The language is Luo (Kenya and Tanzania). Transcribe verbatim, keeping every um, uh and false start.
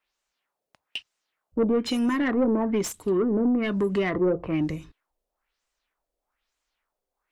Odiechieng' mar ariyo mar dhi skul, nomiya buge ariyo kende.